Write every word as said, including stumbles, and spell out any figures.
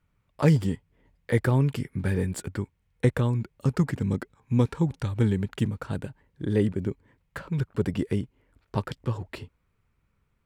ꯑꯩꯒꯤ ꯑꯦꯀꯥꯎꯟꯠꯀꯤ ꯕꯦꯂꯦꯟꯁ ꯑꯗꯨ ꯑꯦꯀꯥꯎꯟꯠ ꯑꯗꯨꯒꯤꯗꯃꯛ ꯃꯊꯧ ꯇꯥꯕ ꯂꯤꯃꯤꯠꯀꯤ ꯃꯈꯥꯗ ꯂꯩꯕꯗꯨ ꯈꯪꯂꯛꯄꯗꯒꯤ ꯑꯩ ꯄꯥꯈꯠꯄ ꯍꯧꯈꯤ꯫